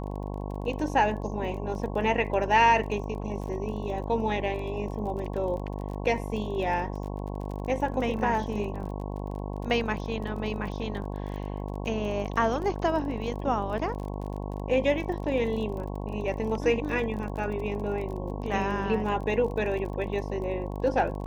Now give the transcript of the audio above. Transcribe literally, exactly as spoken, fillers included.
Y tú sabes cómo es, ¿no? Se pone a recordar qué hiciste ese día, cómo era en ese momento, qué hacías. Esas cositas. Me imagino, así. me imagino, me imagino. Eh, ¿A dónde estabas viviendo ahora? Eh, yo ahorita estoy en Lima y ya tengo seis uh-huh. años acá viviendo en, claro. en Lima, Perú, pero yo pues yo soy de, tú sabes,